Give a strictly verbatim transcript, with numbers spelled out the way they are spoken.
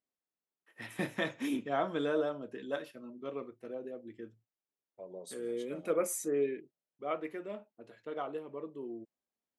يا عم لا لا ما تقلقش، انا مجرب الطريقه دي قبل كده. خلاص ماشي آه، انت تمام. بس آه، بعد كده هتحتاج عليها برضو